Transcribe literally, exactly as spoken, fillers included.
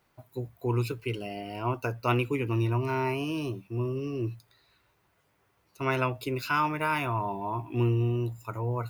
กู กูรู้สึกผิดแล้ว แต่ตอนนี้กูอยู่ตรงนี้แล้วไง มึง ทำไมเรากินข้าวไม่ได้เหรอ? มึง ขอโทษ